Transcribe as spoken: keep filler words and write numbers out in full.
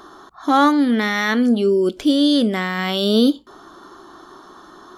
ห้องน้ำอยู่ที่ไหน